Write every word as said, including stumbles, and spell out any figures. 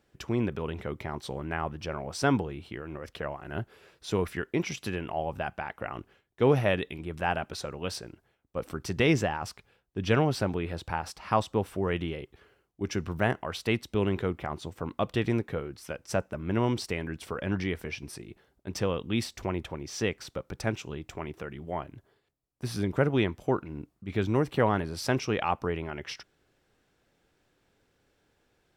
between the Building Code Council and now the General Assembly here in North Carolina. So if you're interested in all of that background, go ahead and give that episode a listen. But for today's ask, the General Assembly has passed House Bill four eighty-eight, which would prevent our state's Building Code Council from updating the codes that set the minimum standards for energy efficiency until at least twenty twenty-six, but potentially twenty thirty-one. This is incredibly important because North Carolina is essentially operating on extreme